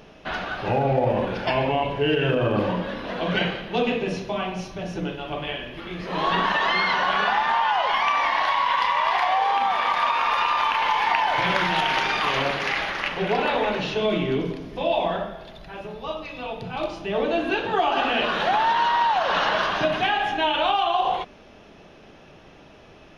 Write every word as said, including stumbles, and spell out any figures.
Thor, come up here. Okay, look at this fine specimen of a man. Give me some. Very nice, Thor. But what I want to show you, Thor has a lovely little pouch there with a zipper on it. But that's not all.